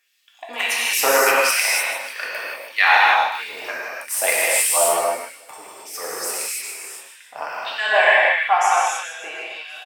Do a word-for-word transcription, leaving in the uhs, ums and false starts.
I mean, sort of, like, yeah, being kind of excited, slow, sort of, um, another cross-off thing.